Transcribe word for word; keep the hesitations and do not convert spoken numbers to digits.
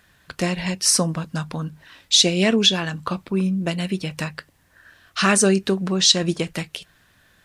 terhet szombatnapon, se Jeruzsálem kapuin be ne vigyetek, házaitokból se vigyetek ki